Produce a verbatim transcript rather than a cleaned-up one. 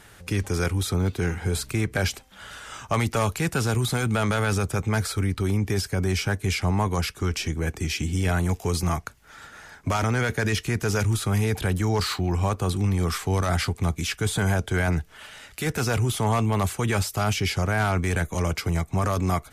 kétezer-huszonöthöz képest, amit a kétezer-huszonötben bevezetett megszorító intézkedések és a magas költségvetési hiány okoznak. Bár a növekedés kétezer-huszonhétre gyorsulhat az uniós forrásoknak is köszönhetően, kétezer-huszonhatban a fogyasztás és a reálbérek alacsonyak maradnak,